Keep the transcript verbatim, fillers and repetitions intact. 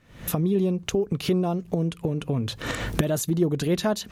Familien, toten Kindern und, und, und. Wer das Video gedreht hat,